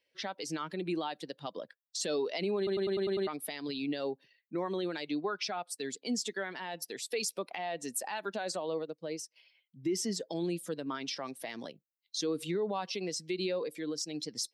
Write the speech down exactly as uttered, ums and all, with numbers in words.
workshop is not going to be live to the public. So anyone in the Strong family, you know, normally when I do workshops, there's Instagram ads, there's Facebook ads, it's advertised all over the place. This is only for the Mind Strong family. So if you're watching this video, if you're listening to this